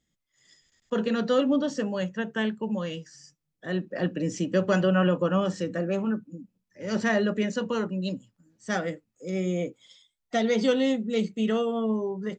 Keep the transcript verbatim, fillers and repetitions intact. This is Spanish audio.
porque no todo el mundo se muestra tal como es al, al principio cuando uno lo conoce. Tal vez uno, o sea, lo pienso por mí mismo, ¿sabes? Eh, tal vez yo le, le inspiro, le,